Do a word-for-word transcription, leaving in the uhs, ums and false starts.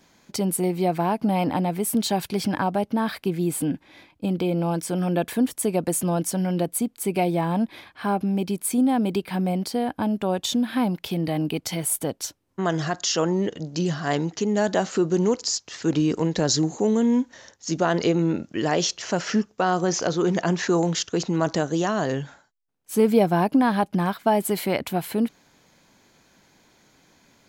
Sylvia Wagner in einer wissenschaftlichen Arbeit nachgewiesen. In den neunzehnhundertfünfziger bis neunzehnhundertsiebziger Jahren haben Mediziner Medikamente an deutschen Heimkindern getestet. Man hat schon die Heimkinder dafür benutzt, für die Untersuchungen. Sie waren eben leicht verfügbares, also in Anführungsstrichen Material. Sylvia Wagner hat Nachweise für etwa fünf